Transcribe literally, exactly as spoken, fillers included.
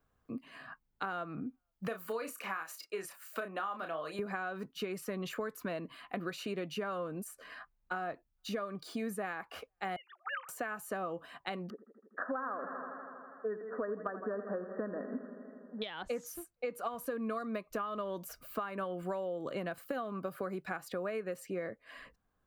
Um, the voice cast is phenomenal. You have Jason Schwartzman and Rashida Jones, uh, Joan Cusack, and Sasso, and Klaus is played by J K Simmons. Yes. It's it's also Norm Macdonald's final role in a film before he passed away this year.